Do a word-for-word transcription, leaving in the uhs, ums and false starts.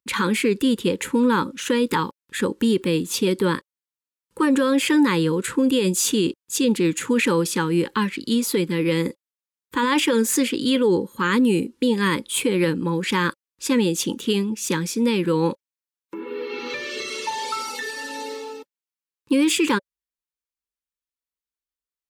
尝试地铁冲浪摔倒，手臂被切断。罐装生奶油充电器禁止出售小于二十一岁的人。法拉盛四十一路华女命案确认谋杀。下面请听详细内容。纽约市长